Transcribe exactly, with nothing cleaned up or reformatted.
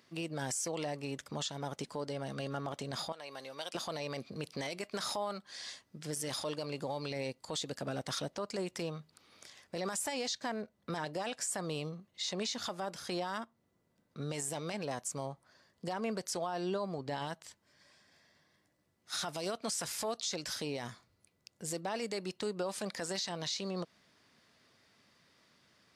להגיד, מה אסור להגיד, כמו שאמרתי קודם, האם אמרתי נכון, האם אני אומרת נכון, האם אני מתנהגת נכון, וזה יכול גם לגרום לקושי בקבלת החלטות לעתים. ולמעשה יש כאן מעגל קסמים, שמי שחווה דחייה מזמן לעצמו, גם אם בצורה לא מודעת, חוויות נוספות של דחייה. זה בא לידי ביטוי באופן כזה שאנשים עם